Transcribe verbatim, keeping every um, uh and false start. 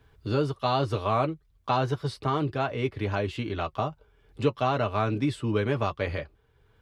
Zhezkazgan Kazakhstan کا ایک رہائشی علاقہ جو قاراغاندی صوبہ میں واقع ہے.